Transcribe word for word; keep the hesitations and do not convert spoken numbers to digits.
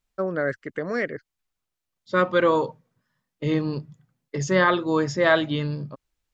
una vez que te mueres. O sea, pero em, ese algo, ese alguien,